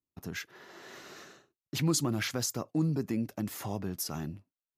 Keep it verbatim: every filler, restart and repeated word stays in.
Ich muss meiner Schwester unbedingt ein Vorbild sein.